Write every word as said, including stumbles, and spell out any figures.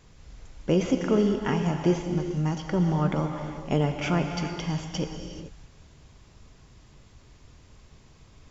Basically, I have this mathematical model and I tried to test it.